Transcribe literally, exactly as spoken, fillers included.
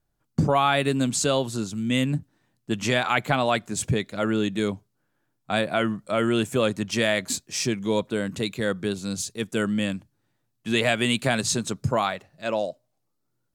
pride in themselves as men. The Jag, I kind of like this pick. I really do. I, I I really feel like the Jags should go up there and take care of business if they're men. Do they have any kind of sense of pride at all?